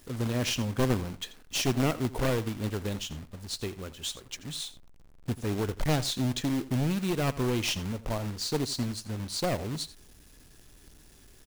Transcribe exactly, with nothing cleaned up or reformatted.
of the national government should not require the intervention of the state legislatures if they were to pass into immediate operation upon the citizens themselves